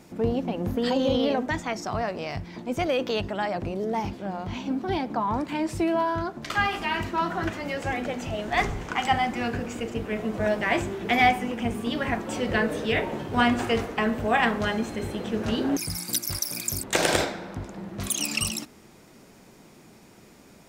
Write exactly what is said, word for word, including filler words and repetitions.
briefing 先，係要錄得晒所有嘢。你知你啲記憶㗎啦，有幾叻啦。唉，冇乜嘢講，聽書啦。Hi guys, welcome to News or Entertainment. I'm gonna do a quick safety briefing for you guys. And as you can see, we have two guns here. One is the M four and one is the C Q B.